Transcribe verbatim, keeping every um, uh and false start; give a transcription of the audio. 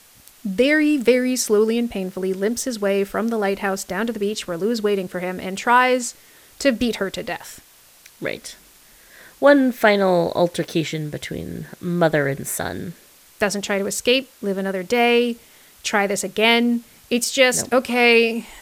very, very slowly and painfully limps his way from the lighthouse down to the beach where Lou's waiting for him and tries to beat her to death. Right. One final altercation between mother and son. Doesn't try to escape, live another day, try this again. It's just, nope. okay,